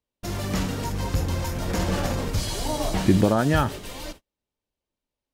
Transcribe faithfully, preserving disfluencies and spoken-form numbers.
Підбирання.